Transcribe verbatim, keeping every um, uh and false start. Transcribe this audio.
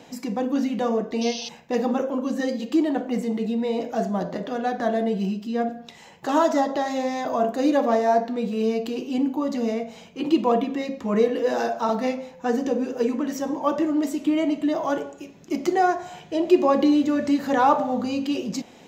इसके बरगुज़ीदा होते हैं, पैगंबर उनको यकीनन अपनी ज़िंदगी में आज़माता है। तो अल्लाह ताला ने यही किया। कहा जाता है और कई रवायात में ये है कि इनको जो है इनकी बॉडी पे फोड़े आ गए हज़रत अय्यूब अलैहिस्सलाम, और फिर उनमें से कीड़े निकले और इतना इनकी बॉडी जो थी ख़राब हो गई कि